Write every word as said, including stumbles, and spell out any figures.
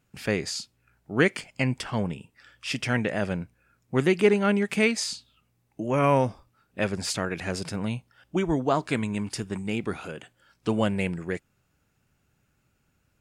face. Rick and Tony. She turned to Evan. Were they getting on your case? Well, Evan started hesitantly. We were welcoming him to the neighborhood, the one named Rick